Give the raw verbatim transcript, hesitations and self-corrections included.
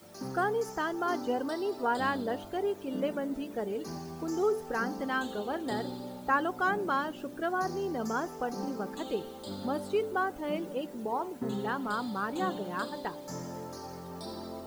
અફઘાનિસ્તાનમાં જર્મની દ્વારા લશ્કરી કિલ્લેબંધી કરેલ કુંદુઝ પ્રાંતના ગવર્નર તાલોકાનમાં શુક્રવારની નમાઝ પડતી વખતે મસ્જિદમાં થયેલ એક બોમ્બ હુમલામાં માર્યા ગયા હતા.